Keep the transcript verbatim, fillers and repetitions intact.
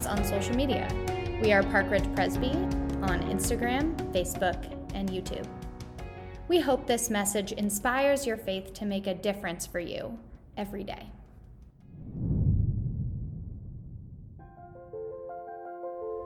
on social media. We are Park Ridge Presby on Instagram, Facebook, and YouTube. We hope this message inspires your faith to make a difference for you every day.